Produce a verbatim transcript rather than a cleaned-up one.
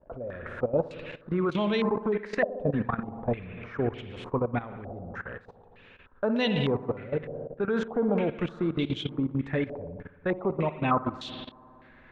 declared first that he was unable to accept any money payment short of the full amount with interest. And then he averred that as criminal proceedings had been taken, they could not now be